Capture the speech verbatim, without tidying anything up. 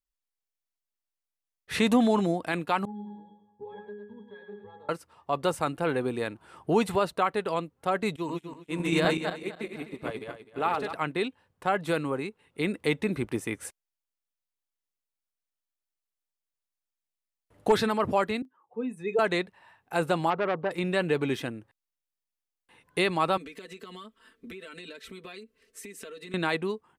Sidhu Murmu and Kanu of the Santhal rebellion, which was started on thirtieth June in the year eighteen fifty-five, lasted until third January in eighteen fifty-six. Question number fourteen. Who is regarded as the mother of the Indian Revolution? A. Madam Bikaji Kama, B. Rani Lakshmi Bai, C. Sarojini Naidu,